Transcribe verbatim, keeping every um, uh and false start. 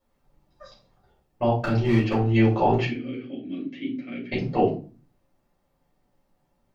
落緊雨仲要趕住去何文田太平道